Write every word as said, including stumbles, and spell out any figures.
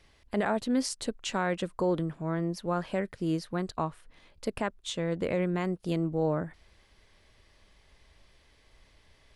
And Artemis took charge of golden horns while Heracles went off to capture the Erymanthian boar.